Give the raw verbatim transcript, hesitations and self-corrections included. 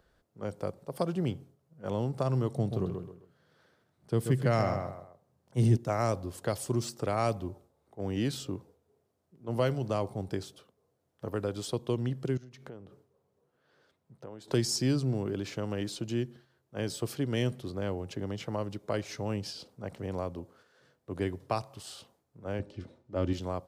Mas tá, tá fora de mim. Ela não tá no meu controle. controle. Então eu ficar irritado, ficar frustrado com isso, não vai mudar o contexto. Na verdade, eu só estou me prejudicando. Então, o estoicismo, ele chama isso de, né, sofrimentos, né? Ou antigamente chamava de paixões, né? Que vem lá do, do grego pathos, né? Que dá origem lá